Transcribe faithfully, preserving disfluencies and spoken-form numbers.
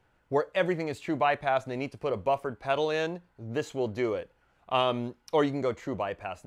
where everything is true bypass and they need to put a buffered pedal in, this will do it. Um, or you can go true bypass.